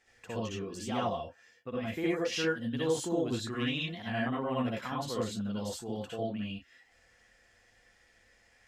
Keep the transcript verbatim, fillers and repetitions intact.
told you it was yellow. But my favorite shirt in middle school was green, and I remember one of the counselors in the middle school told me,